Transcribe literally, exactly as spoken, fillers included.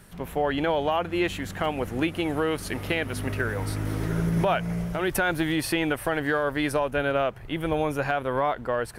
before, you know a lot of the issues come with leaking roofs and canvas materials. But how many times have you seen the front of your R Vs all dented up, even the ones that have the rock guards?